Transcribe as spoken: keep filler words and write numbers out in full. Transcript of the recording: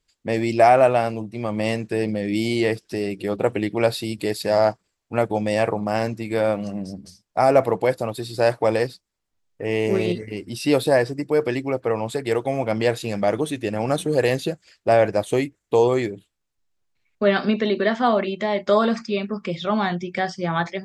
Me vi La La Land últimamente, me vi este, que otra película así que sea una comedia romántica. mm, Ah, La Propuesta, no sé si sabes cuál es. Uy, Eh, y sí, o sea, ese tipo de películas, pero no sé, quiero como cambiar. Sin embargo, si tienes una sugerencia, la verdad soy todo oídos. bueno, mi película favorita de todos los tiempos, que es romántica, se llama Tres